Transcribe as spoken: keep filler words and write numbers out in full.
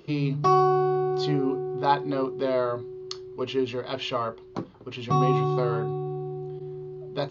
key to that note there, which is your F sharp, which is your major third.